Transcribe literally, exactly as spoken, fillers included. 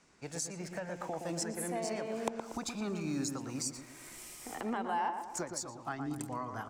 You get to see these kind of cool things like in a museum. Which hand do you use the least? My left. Good, so I need to borrow that